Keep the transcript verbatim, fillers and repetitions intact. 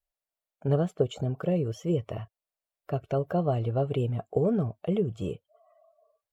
на восточном краю света, как толковали во время оно люди.